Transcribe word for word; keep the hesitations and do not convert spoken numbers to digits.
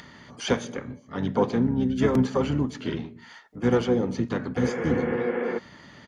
Przedtem ani potem nie widziałem twarzy ludzkiej, wyrażającej tak bezimię.